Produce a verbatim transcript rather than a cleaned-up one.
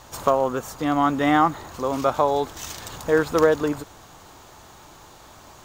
Let's follow this stem on down. Lo and behold, there's the red leaves.